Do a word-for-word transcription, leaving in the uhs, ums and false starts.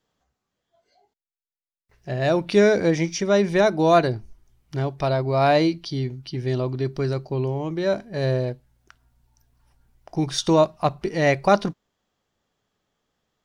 É o que a gente vai ver agora, né? O Paraguai, que, que vem logo depois da Colômbia, é, conquistou a, a, é, quatro